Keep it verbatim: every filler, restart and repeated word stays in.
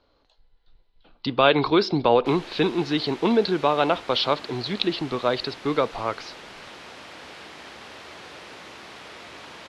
Die beiden größten Bauten finden sich in unmittelbarer Nachbarschaft im südlichen Bereich des Bürgerparks.